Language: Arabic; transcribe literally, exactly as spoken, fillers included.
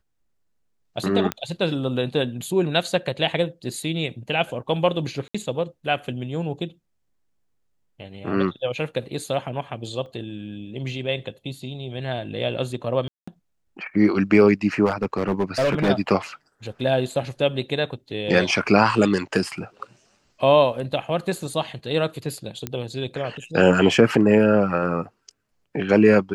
اصل انت ممكن، امم. اصل انت ال- انت السوق لنفسك هتلاقي حاجات الصيني بتلعب في ارقام برضه مش رخيصه، برضه بتلعب في المليون وكده. يعني عندك امم. مش عارف كانت ايه الصراحه نوعها بالظبط، الام جي باين كانت في صيني منها اللي هي قصدي كهرباء. في البي اي دي في واحده كهرباء بس كهرباء شكلها منها، دي تحفه. شكلها دي الصراحه شفتها قبل كده كنت. يعني شكلها احلى من تسلا. اه انت حوار تسلا صح، انت ايه رايك في تسلا؟ عشان انت بس كده على تسلا. آه، انا شايف ان هي آه، غاليه